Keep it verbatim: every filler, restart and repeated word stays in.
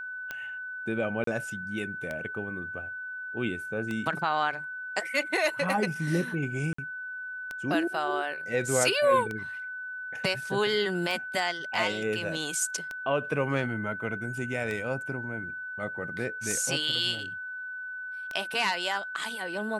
Te damos la siguiente, a ver cómo nos va. Uy, esta Por sí. favor. Ay, sí le pegué. Por Su favor. Sí, Edward Elric. The Full Metal A esa. Alchemist. Otro meme, me acordé enseguida de otro meme. Me acordé de otro meme. Sí. Es que había, ay, había un